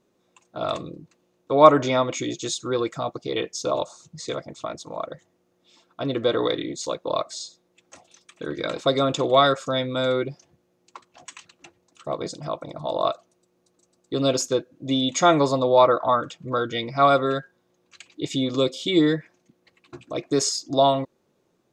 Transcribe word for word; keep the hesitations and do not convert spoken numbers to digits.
Um, the water geometry is just really complicated itself. Let's see if I can find some water. I need a better way to use select blocks. There we go. If I go into wireframe mode, probably isn't helping a whole lot. You'll notice that the triangles on the water aren't merging. However, if you look here, like this long